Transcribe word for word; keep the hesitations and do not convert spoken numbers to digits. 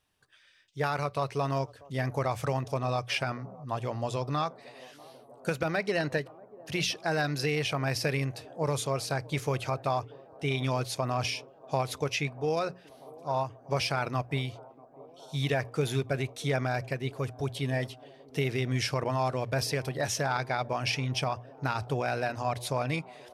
járhatatlanok, ilyenkor a frontvonalak sem nagyon mozognak. Közben megjelent egy friss elemzés, amely szerint Oroszország kifogyhat a té nyolcvanas harckocsikból, a vasárnapi hírek közül pedig kiemelkedik, hogy Putyin egy tévéműsorban arról beszélt, hogy esze ágában sincs a NATO ellen harcolni.